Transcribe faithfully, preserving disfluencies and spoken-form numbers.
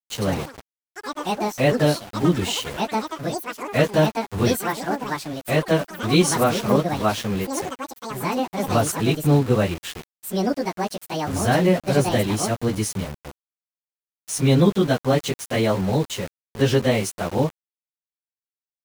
человек. Это, это будущее. Это вы. Это вы. Весь ваш род в вашем лице. Это весь ваш род в вашем лице. Воскликнул говоривший. С минуту докладчик стоял молча. В зале раздались аплодисменты. С минуту докладчик стоял молча, дожидаясь того,